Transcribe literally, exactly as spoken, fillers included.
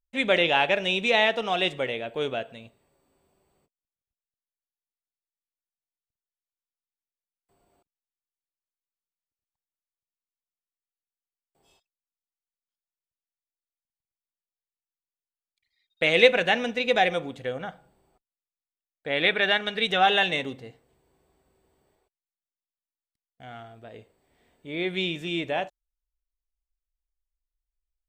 भी बढ़ेगा, अगर नहीं भी आया तो नॉलेज बढ़ेगा, कोई बात नहीं। पहले प्रधानमंत्री के बारे में पूछ रहे हो ना? पहले प्रधानमंत्री जवाहरलाल नेहरू थे। हाँ भाई, ये भी इजी था।